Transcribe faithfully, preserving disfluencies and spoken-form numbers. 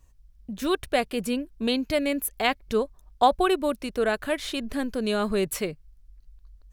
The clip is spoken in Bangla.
জুট প্যাকেজিং মেন্টেন্যান্স অ্যাক্টও অপরিবর্তিত রাখার সিদ্ধান্ত নেওয়া হয়েছে।